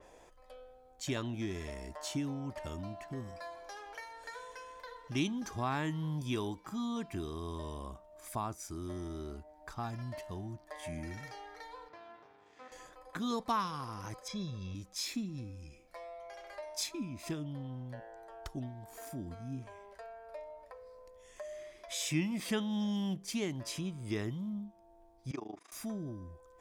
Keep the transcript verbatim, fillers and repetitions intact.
江月秋澄澈，临船有歌者，发此堪愁绝。歌罢寄气，气声通复夜。寻声见其人，有负